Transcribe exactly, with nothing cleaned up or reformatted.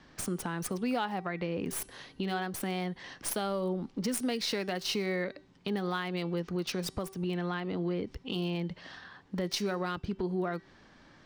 sometimes, because we all have our days, you know what I'm saying? So just make sure that you're in alignment with what you're supposed to be in alignment with, and that you're around people who are